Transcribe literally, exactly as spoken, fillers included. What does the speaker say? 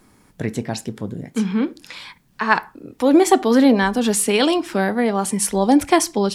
pretekárske podujatie. Uh-huh. A poďme sa pozrieť na to, že Sailing Forever je vlastne slovenská spoločnosť,